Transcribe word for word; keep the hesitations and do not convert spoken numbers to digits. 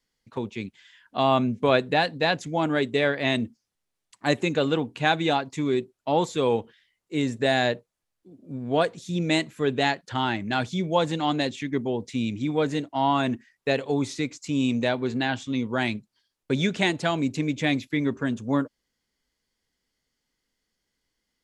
coaching. Um, but that that's one right there. And I think a little caveat to it also is that what he meant for that time. Now, he wasn't on that Sugar Bowl team. He wasn't on that oh six team that was nationally ranked. But you can't tell me Timmy Chang's fingerprints weren't